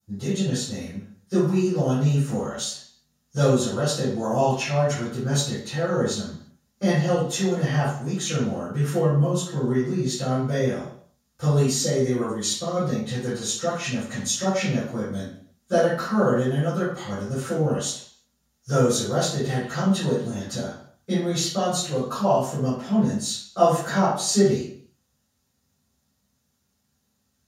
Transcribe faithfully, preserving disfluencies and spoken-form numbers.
Indigenous name, the Wee-Lawnee Forest. Those arrested were all charged with domestic terrorism and held two and a half weeks or more before most were released on bail. Police say they were responding to the destruction of construction equipment that occurred in another part of the forest. Those arrested had come to Atlanta in response to a call from opponents of Cop City.